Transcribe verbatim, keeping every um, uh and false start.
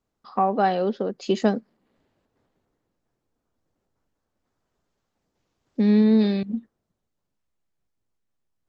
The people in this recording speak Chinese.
好感有所提升。嗯，